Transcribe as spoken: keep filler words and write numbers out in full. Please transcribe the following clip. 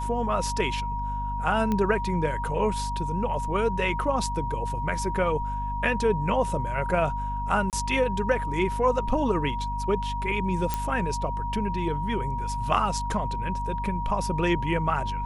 from our station, and directing their course to the northward, they crossed the Gulf of Mexico, entered North America, and steered directly for the polar regions, which gave me the finest opportunity of viewing this vast continent that can possibly be imagined.